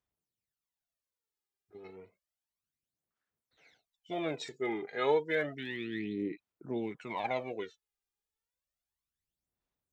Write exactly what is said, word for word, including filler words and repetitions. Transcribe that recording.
음. 저는 지금 에어비앤비로 좀 알아보고 있어요.